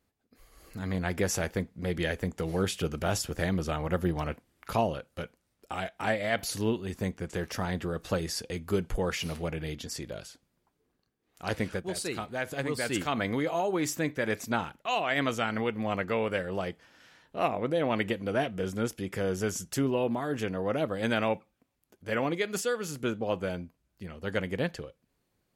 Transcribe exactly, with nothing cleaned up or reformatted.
I mean, I guess I think maybe I think the worst or the best with Amazon, whatever you want to call it. But I, I absolutely think that they're trying to replace a good portion of what an agency does. I think that we'll that's, com- that's I think we'll that's see. coming. We always think that it's not. Oh, Amazon wouldn't want to go there. Like, oh, well, they don't want to get into that business because it's too low margin or whatever. And then, oh, they don't want to get into services business. Well, then, you know, they're going to get into it.